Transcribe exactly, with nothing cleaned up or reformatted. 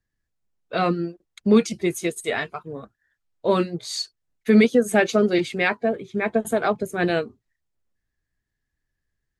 ähm, multiplizierst die einfach nur. Und für mich ist es halt schon so, ich merke das, ich merke das halt auch, dass meine